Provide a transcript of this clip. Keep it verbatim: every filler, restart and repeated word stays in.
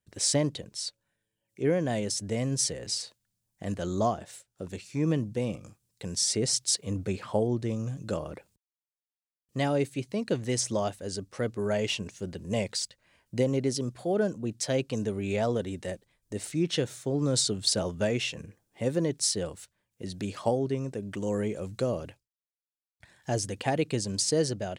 the sentence, Irenaeus then says, "And the life of a human being consists in beholding God." Now, if you think of this life as a preparation for the next, then it is important we take in the reality that the future fullness of salvation, heaven itself, is beholding the glory of God. As the Catechism says about